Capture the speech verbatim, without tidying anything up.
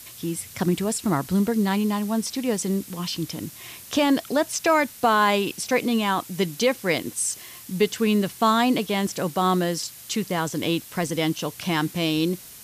He's coming to us from our Bloomberg ninety-nine point one studios in Washington. Ken, let's start by straightening out the difference between the fine against Obama's two thousand eight presidential campaign